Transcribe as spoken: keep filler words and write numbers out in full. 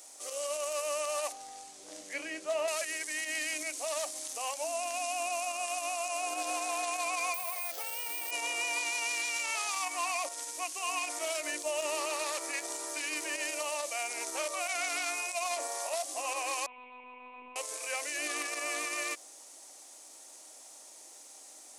Gridai vinta d'amore, tornami baci, divinamente bella, oh patria mia.